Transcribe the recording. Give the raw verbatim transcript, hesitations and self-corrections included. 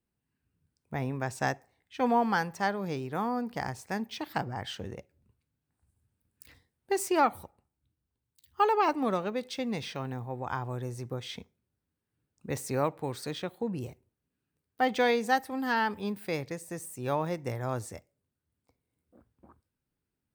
و این وسط شما منتر و حیران که اصلاً چه خبر شده. بسیار خوب. حالا باید مراقب چه نشانه ها و عوارضی باشیم. بسیار پرسش خوبیه. و جایزتون هم این فهرست سیاه درازه.